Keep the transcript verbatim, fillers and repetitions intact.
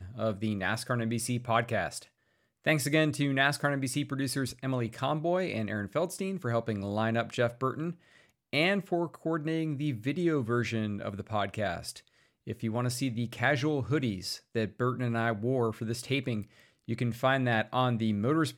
of the NASCAR N B C podcast. Thanks again to NASCAR N B C producers Emily Conboy and Aaron Feldstein for helping line up Jeff Burton and for coordinating the video version of the podcast. If you want to see the casual hoodies that Burton and I wore for this taping, you can find that on the Motorsport